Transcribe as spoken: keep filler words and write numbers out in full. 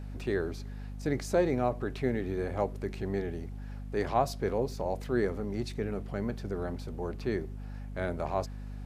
volunteers. It's an exciting opportunity to help the community. The hospitals, all three of them, each get an appointment to the REMSA board too. And the hospitals